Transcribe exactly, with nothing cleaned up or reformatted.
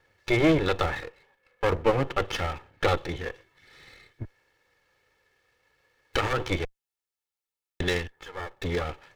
कि ये लता है और बहुत अच्छा गाती है। कहाँ की है? ने जवाब दिया